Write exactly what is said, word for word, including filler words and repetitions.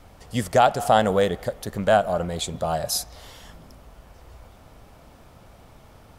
You've got to find a way to, to combat automation bias.